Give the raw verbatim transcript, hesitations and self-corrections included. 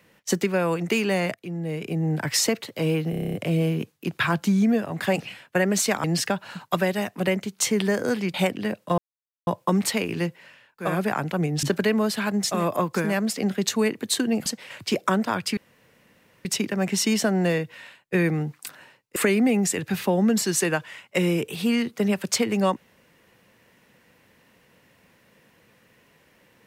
Så det var jo en del af en, en accept af, af et paradigme omkring, hvordan man ser mennesker, og hvad der, hvordan det tilladeligt handle og, og omtale gøre og, ved andre mennesker. Så på den måde så har den sådan, og, og nærmest en rituel betydning. Altså, de andre aktiviteter, man kan sige sådan øh, øh, framings eller performances, eller øh, hele den her fortælling om,